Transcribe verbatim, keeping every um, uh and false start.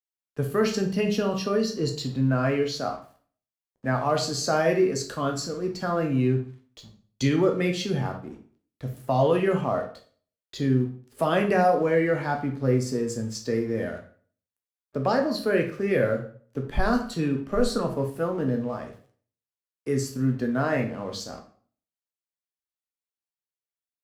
The first intentional choice is to deny yourself. Now, our society is constantly telling you to do what makes you happy, to follow your heart, to find out where your happy place is and stay there. The Bible's very clear. The path to personal fulfillment in life is through denying ourselves.